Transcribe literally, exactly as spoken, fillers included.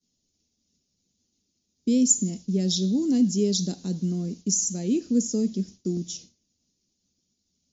Песня «Я живу, надежда одной» из своих высоких туч.